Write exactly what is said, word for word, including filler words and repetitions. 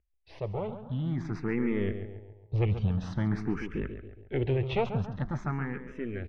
с собой и со своими зрителями, со своими слушателями. И вот эта честность — это самое сильное.